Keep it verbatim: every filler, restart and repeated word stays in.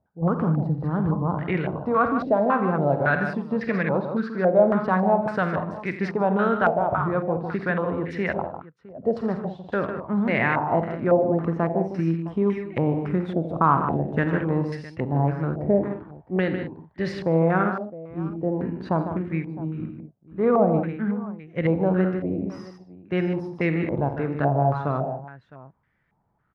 Welcome to Darnova. Eller, det er jo også en genre, vi har med at gøre. Det, synes, det skal man jo også huske. Vi har at gøre med en genre, som skal, det skal være noget, der er rart at høre på. Det skal ikke være noget, der irriterer dig. Det, som jeg forstår, mm-hmm. det er, at jo, man kan sagtens sige, at Cube er kønsneutral eller genderless. Den har ikke noget køn. Men desværre, i den samfund, vi, vi lever i, mm-hmm. er det ikke nødvendigvis dem stemme, eller dem, der var så